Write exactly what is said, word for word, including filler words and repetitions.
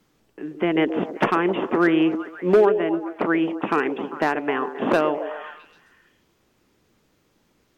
then it's times three, more than three times that amount. So